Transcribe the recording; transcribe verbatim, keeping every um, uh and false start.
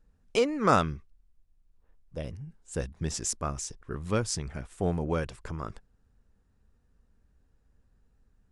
In, mum." "Then," said Missus Sparsit, reversing her former word of command,